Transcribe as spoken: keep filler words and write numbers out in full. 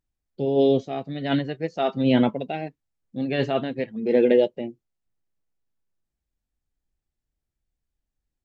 तो साथ में जाने से फिर साथ में ही आना पड़ता है, उनके साथ में फिर हम भी रगड़े जाते हैं।